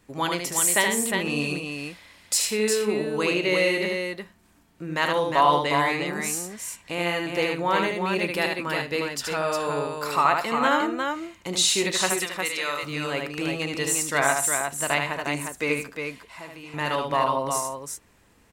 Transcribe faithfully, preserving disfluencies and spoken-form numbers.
wanted to send me two weighted metal ball bearings, and they wanted me to get my big toe caught in them and shoot a custom video of me like being in distress that I had these big, big, heavy metal balls